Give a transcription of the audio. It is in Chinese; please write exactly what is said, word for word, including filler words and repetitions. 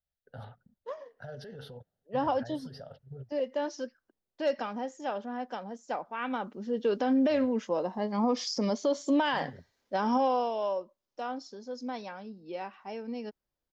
啊，还有这个说法，港台然后就是四小时为对当时对港台四小生还有港台四小花嘛，不是就当时内陆说的，还然后什么佘诗曼，嗯然后当时佘诗曼、杨怡，还有那个。